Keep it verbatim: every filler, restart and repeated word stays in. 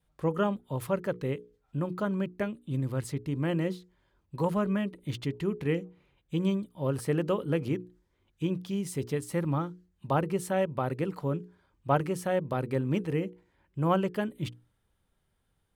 programme offer ᱠᱟᱛᱮ ᱱᱚᱝᱠᱟᱱ ᱢᱤᱫᱴᱟᱝ ᱤᱭᱩᱱᱤᱵᱷᱟᱨᱥᱤᱴᱤ ᱢᱮᱱᱮᱡᱰᱼᱜᱚᱣᱚᱨᱢᱮᱱᱴ ᱤᱱᱥᱴᱤᱴᱤᱭᱩᱴ ᱨᱮ ᱤᱧᱤᱧ ᱚᱞ ᱥᱮᱞᱮᱫᱚᱜ ᱞᱟᱹᱜᱤᱫ, ᱤᱧ ᱠᱤ ᱥᱮᱪᱮᱫ ᱥᱮᱨᱢᱟ ᱵᱟᱨᱜᱮᱥᱟᱭ ᱵᱟᱨᱜᱮᱞ ᱠᱷᱚᱱ ᱵᱟᱨᱜᱮᱥᱟᱭ ᱵᱟᱨᱜᱮᱞ ᱢᱤᱫ ᱨᱮ ᱱᱚᱣᱟ ᱞᱮᱠᱟᱱ